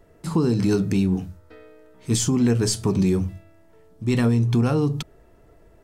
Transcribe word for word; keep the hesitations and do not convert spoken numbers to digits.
Hijo del Dios vivo. Jesús le respondió: Bienaventurado tú